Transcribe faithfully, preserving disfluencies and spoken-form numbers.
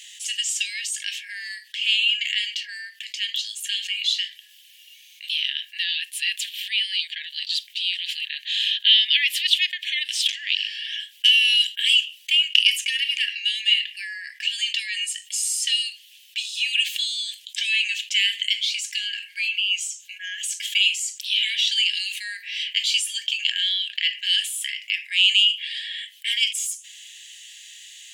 to the source of her pain and her potential salvation. Yeah, no, it's it's really incredibly, just beautifully done. Um, all right, so what's your favorite part of the story? Uh, I think it's got to be that moment where Colleen Doran's so beautiful, drawing of death, and she's got Rainie's mask face partially over, and she's looking out at us, at, at Rainie, and it's